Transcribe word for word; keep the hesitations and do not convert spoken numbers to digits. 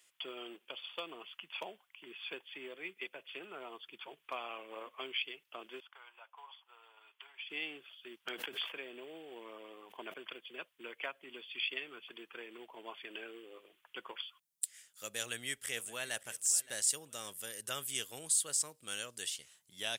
une personne en ski de fond qui se fait tirer et patine en ski de fond par un chien, tandis que la course de deux chiens, c'est un petit traîneau euh, qu'on appelle trottinette. Le quatre et le six chiens, ben, c'est des traîneaux conventionnels euh, de course. Robert Lemieux prévoit la participation d'env- d'environ soixante meneurs de chiens. Il y a